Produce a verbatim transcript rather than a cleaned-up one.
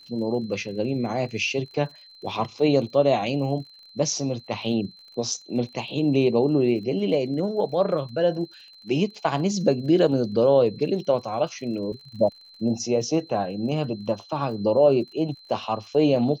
من اوروبا شغالين معايا في الشركه، وحرفيا طالع عينهم بس مرتاحين. بس مرتاحين ليه؟ بقول له ليه؟ قال لي لان هو بره في بلده بيدفع نسبه كبيره من الضرائب. قال لي انت ما تعرفش ان اوروبا من سياستها انها بتدفعك ضرائب انت حرفيا